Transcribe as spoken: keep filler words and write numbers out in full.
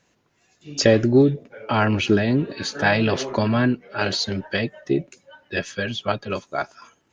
Chetwood's arm's-length style of command also impacted the First Battle of Gaza.